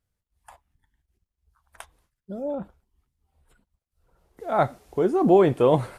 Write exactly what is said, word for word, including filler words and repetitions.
Ah, ah, coisa boa então.